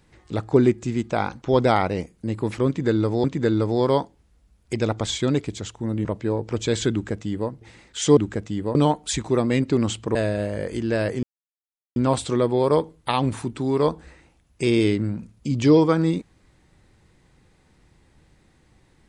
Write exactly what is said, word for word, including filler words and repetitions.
la collettività può dare nei confronti del lavoro, del lavoro e della passione che ciascuno di proprio processo educativo, so educativo, no, sicuramente uno spro- eh, il, il nostro lavoro ha un futuro e i giovani